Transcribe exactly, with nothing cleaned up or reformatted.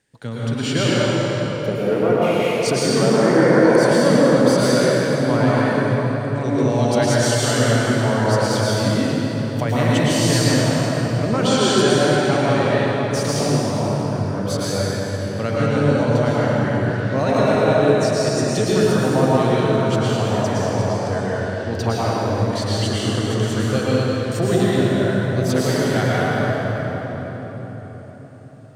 Welcome to the show. Thank you very much. So you're right here. Website, my one of the blogs I subscribe to R S S feed, Financial Samurai. I'm not sure exactly how I stumbled on that website, but I've been there a long time. Well, I like that it's, it's different from a lot of the other personal finance blogs out there. We'll talk about links, but before we get into that, let's start with your background.